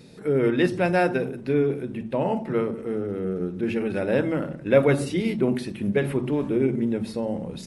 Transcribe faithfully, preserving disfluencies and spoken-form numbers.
Euh, l'esplanade de, du temple euh, de Jérusalem, la voici, donc c'est une belle photo de mille neuf cent